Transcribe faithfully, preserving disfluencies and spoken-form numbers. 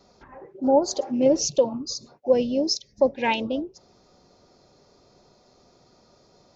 Most millstones were used for grinding.